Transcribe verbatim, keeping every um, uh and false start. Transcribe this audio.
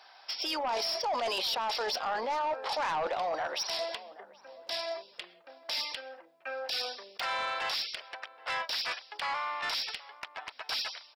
See why so many shoppers are now proud owners.